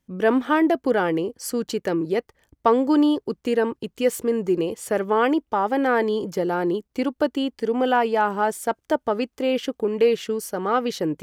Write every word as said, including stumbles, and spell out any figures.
ब्रह्माण्डपुराणे सूचितं यत् पङ्गुनी उत्तिरम् इत्यस्मिन् दिने सर्वाणि पावनानि जलानि तिरुपति तिरुमलायाः सप्त पवित्रेषु कुण्डेषु समाविशन्ति।